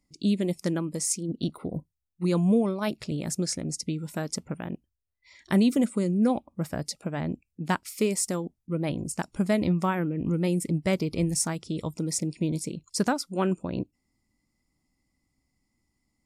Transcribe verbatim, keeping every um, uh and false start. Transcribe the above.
even if the numbers seem equal. We are more likely as Muslims to be referred to prevent. And even if we're not referred to prevent, that fear still remains. That prevent environment remains embedded in the psyche of the Muslim community. So that's one point.